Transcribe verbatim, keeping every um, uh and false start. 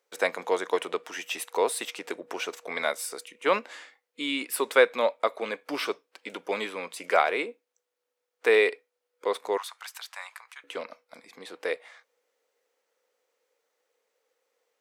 пристен към кози, който да пуши чист кос. Всичките го пушат в комбинация с тютюн. И съответно, ако не пушат и допълнително цигари, те по-скоро са пристрастени към тютюна. Нали? В смисъл, те